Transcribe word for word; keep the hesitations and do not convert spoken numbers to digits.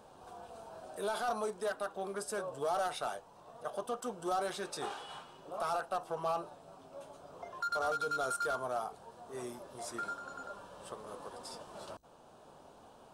এলাকার মধ্যে একটা কংগ্রেসের জোয়ার আসায় কতটুক জোয়ার এসেছে তার একটা প্রমাণ করার জন্য আজকে আমরা এই মিছিল সংগ্রহ করেছি।